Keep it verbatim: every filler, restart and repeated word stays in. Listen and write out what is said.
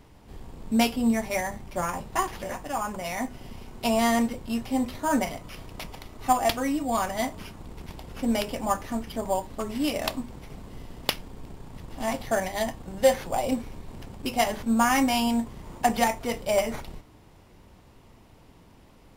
making your hair dry faster. Wrap it on there, and you can turn it however you want it to make it more comfortable for you. I turn it this way because my main objective is